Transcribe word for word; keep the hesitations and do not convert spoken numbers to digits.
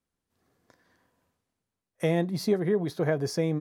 And you see over here, we still have the same